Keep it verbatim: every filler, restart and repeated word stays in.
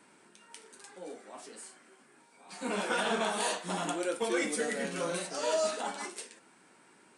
Oh, watch this. What up,